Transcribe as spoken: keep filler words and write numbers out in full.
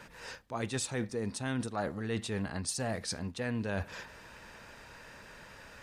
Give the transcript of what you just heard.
But I just hope that in terms of like religion and sex and gender,